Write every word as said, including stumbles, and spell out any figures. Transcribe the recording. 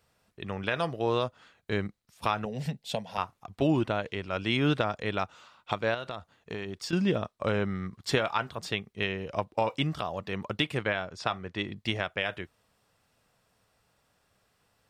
nogle landområder øh, fra nogen, som har boet der, eller levet der, eller har været der øh, tidligere, øh, til andre ting, øh, og, og inddrage dem. Og det kan være sammen med det, de her bæredygtige.